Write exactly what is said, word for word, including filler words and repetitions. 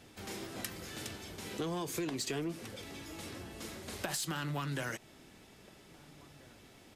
No hard feelings, Jamie. Best man wonder.